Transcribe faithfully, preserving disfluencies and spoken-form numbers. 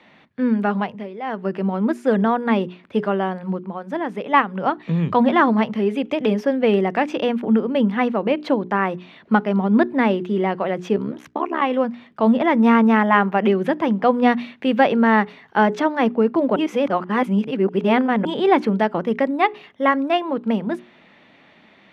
Ừm, và Hồng Hạnh thấy là với cái món mứt dừa non này thì còn là một món rất là dễ làm nữa. Ừm. Có nghĩa là Hồng Hạnh thấy dịp Tết đến xuân về là các chị em phụ nữ mình hay vào bếp trổ tài, mà cái món mứt này thì là, gọi là, chiếm spotlight luôn, có nghĩa là nhà nhà làm và đều rất thành công nha. Vì vậy mà, ờ, trong ngày cuối cùng của sẽ có mà nghĩ là chúng ta có thể cân nhắc làm nhanh một mẻ mứt